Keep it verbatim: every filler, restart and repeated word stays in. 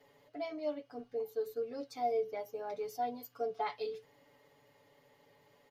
Premio recompensó su lucha desde hace varios años contra el